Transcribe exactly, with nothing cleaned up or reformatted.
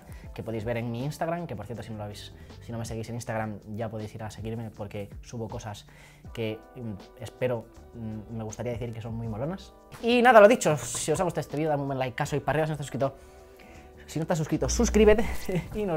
que podéis ver en mi Instagram, que por cierto si no, lo habéis, si no me seguís en Instagram ya podéis ir a seguirme porque subo cosas que mm, espero, mm, me gustaría decir que son muy molonas. Y nada, lo dicho, si os ha gustado este vídeo, dame un buen like, caso y para arriba si no estás suscrito. Si no estás suscrito, suscríbete y nos